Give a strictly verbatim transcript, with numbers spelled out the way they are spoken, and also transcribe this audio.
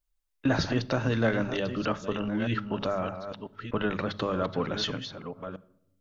Las fiestas de la candidatura fueron muy disputadas por el resto de la población.